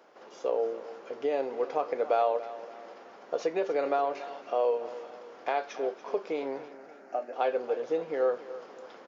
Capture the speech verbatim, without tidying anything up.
So again, we're talking about a significant amount of actual cooking of the item that is in here